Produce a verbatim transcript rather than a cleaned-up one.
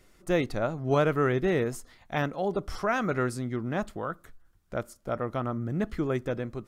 data, whatever it is, and all the parameters in your network that's that are gonna manipulate that input